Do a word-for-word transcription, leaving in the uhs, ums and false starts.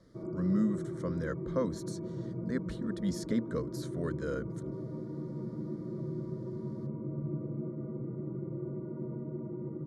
removed from their posts, they appear to be scapegoats for the...